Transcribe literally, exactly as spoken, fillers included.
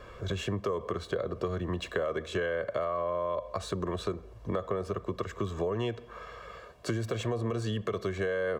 řeším to prostě a do toho rýmíčka, takže uh, asi budu muset na konec roku trošku zvolnit, což je strašně moc mrzí, protože